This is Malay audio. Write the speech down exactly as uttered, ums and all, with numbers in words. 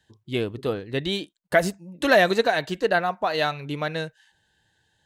Ya, betul. Jadi kat situ, itulah yang aku cakap, kita dah nampak yang di mana